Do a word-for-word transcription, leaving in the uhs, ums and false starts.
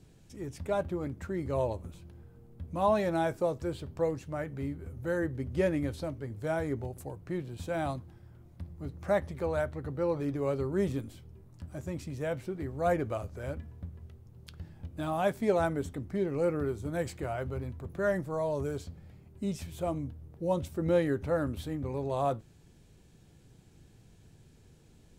It's got to intrigue all of us. Molly and I thought this approach might be the very beginning of something valuable for Puget Sound with practical applicability to other regions. I think she's absolutely right about that. Now, I feel I'm as computer literate as the next guy, but in preparing for all of this, each some once familiar terms seemed a little odd.